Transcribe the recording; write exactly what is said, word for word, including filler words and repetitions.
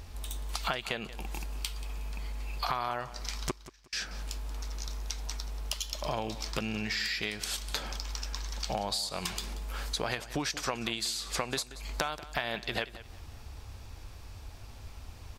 I can R push, open shift, awesome. So I have pushed from this from this tab and it have